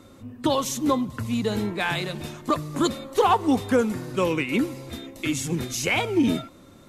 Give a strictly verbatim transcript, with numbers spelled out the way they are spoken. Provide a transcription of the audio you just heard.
Tos no em tiren gaire, però, però trobo que en Dalí és un geni.